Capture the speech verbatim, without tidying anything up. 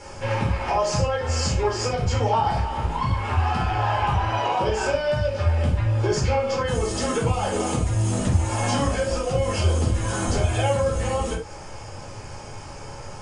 Our sights were set too high. They said this country was too divided, too disillusioned to ever come to...